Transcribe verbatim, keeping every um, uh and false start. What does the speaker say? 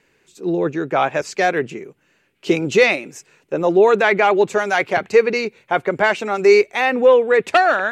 The Lord your God hath scattered you. King James, then the Lord thy God will turn thy captivity, have compassion on thee, and will return